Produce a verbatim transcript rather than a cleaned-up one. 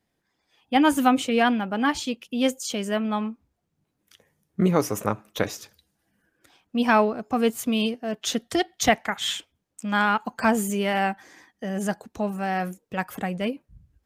Ja nazywam się Joanna Banasik i jest dzisiaj ze mną Michał Sosna. Cześć. Michał, powiedz mi, czy ty czekasz na okazje zakupowe w Black Friday?